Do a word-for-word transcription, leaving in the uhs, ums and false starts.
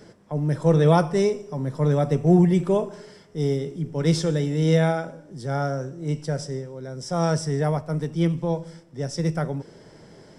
a un mejor debate, a un mejor debate público, eh, y por eso la idea ya hecha hace, o lanzada hace ya bastante tiempo de hacer esta convocatoria.